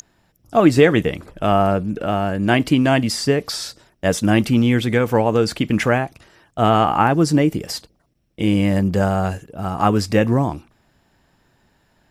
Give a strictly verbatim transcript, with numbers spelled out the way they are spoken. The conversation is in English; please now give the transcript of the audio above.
Oh, he's everything. Uh, uh, nineteen ninety-six, that's nineteen years ago for all those keeping track, uh, I was an atheist, and uh, uh, I was dead wrong.